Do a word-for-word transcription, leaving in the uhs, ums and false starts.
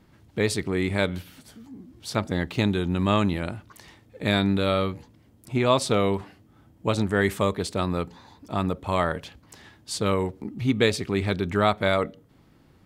Basically, he had something akin to pneumonia, and uh, he also wasn't very focused on the on the part. So he basically had to drop out